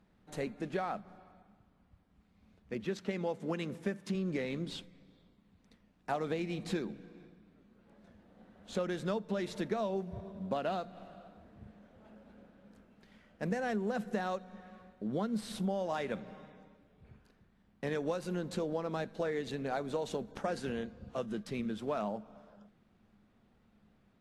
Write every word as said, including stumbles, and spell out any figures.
take the job. They just came off winning fifteen games out of eighty-two. So there's no place to go but up. And then I left out one small item. And it wasn't until one of my players, and I was also president of the team as well,